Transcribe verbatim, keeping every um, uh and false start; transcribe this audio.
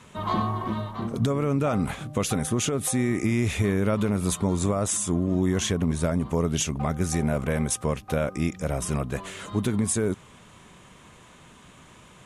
Dobar vam dan, poštovani slušalci, i raduje nas da smo uz vas u još jednom izdanju porodičnog magazina Vreme sporta i raznode. Utakmice